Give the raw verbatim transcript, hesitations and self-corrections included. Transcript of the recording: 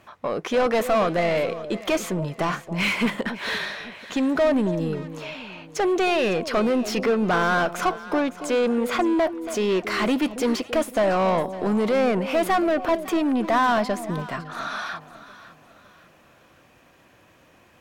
어, 기억에서 네 잊겠습니다. 네. 김건희님, 촌디, 저는 지금 막 석굴찜, 산낙지, 가리비찜 시켰어요. 오늘은 해산물 파티입니다 하셨습니다.